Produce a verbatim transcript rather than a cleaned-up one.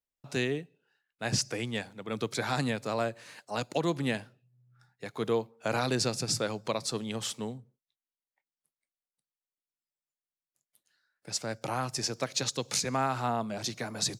ty, ne stejně, nebudeme to přehánět, ale, ale podobně, jako do realizace svého pracovního snu. Ve své práci se tak často přemáháme a říkáme si,